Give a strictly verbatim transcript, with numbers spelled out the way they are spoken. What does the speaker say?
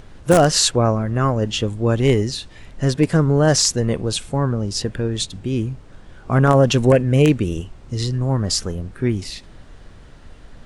Thus, while our knowledge of what is has become less than it was formerly supposed to be, our knowledge of what may be is enormously increased.